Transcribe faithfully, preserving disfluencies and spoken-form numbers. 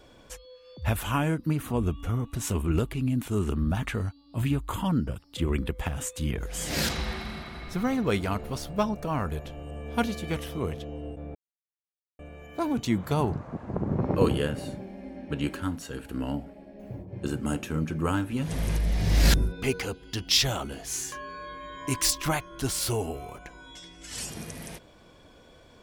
have hired me for the purpose of looking into the matter of your conduct during the past years. The railway yard was well guarded. How did you get through it? Where would you go? Oh yes, but you can't save them all. Is it my turn to drive yet? Pick up the chalice. Extract the sword.